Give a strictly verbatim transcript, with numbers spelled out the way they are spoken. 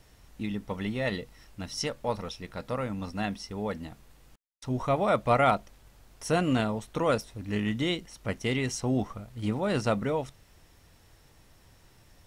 или повлияли на все отрасли, которые мы знаем сегодня. Слуховой аппарат – ценное устройство для людей с потерей слуха. Его изобрел в